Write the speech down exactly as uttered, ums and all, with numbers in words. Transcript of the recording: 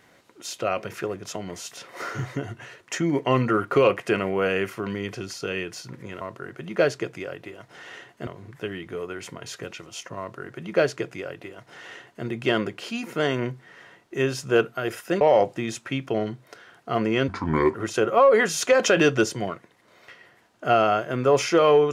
stop. I feel like it's almost too undercooked in a way for me to say it's, you know, strawberry, but you guys get the idea. And oh, there you go, there's my sketch of a strawberry, but you guys get the idea. And again, the key thing is that I think all these people on the internet who said, oh, here's a sketch I did this morning. Uh, and they'll show